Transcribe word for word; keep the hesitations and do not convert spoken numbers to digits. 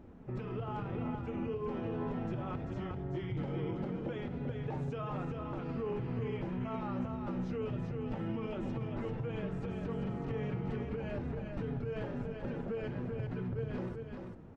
The light, the low, dark to the old faith, the sun, the broken heart, trust, must confess, the soul's getting the best, the best, the best, the best.